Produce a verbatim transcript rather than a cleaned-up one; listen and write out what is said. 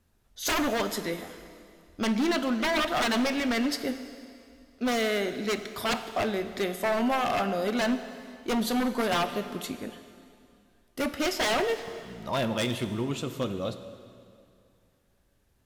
så har du råd til det her. Men ligner du lort og en almindelig menneske, med lidt krop og lidt øh, former og noget et eller andet, jamen så må du gå i outlet-butikkerne. Det er jo pisse ærgerligt. Nå, jamen rent psykologisk, så får du også